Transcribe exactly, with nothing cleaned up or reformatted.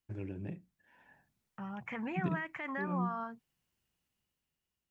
的人类。啊，可没有啊，可能嗯，我